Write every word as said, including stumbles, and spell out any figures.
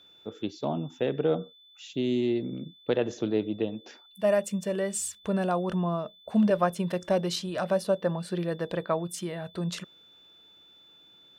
frison, febră și părea destul de evident. Dar ați înțeles până la urmă cum de v-ați infectat, deși aveați toate măsurile de precauție atunci?